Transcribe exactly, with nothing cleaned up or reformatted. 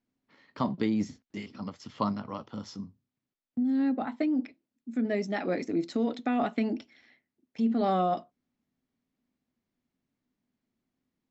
Can't be easy kind of to find that right person. No, but I think from those networks that we've talked about, I think people are